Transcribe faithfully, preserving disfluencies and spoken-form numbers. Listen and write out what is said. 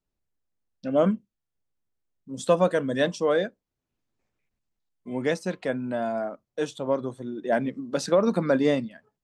تمام. مصطفى كان مليان شويه، وجاسر كان آه، قشطه برضو في ال... يعني بس برضو كان مليان يعني.